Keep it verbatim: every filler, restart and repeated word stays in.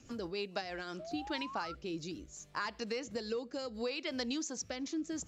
the weight by around three hundred twenty-five kilograms. Add to this the low curb weight and the new suspension system